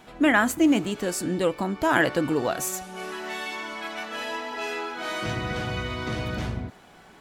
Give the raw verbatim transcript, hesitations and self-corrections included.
me rastin e ditës ndërkombëtare të gruas.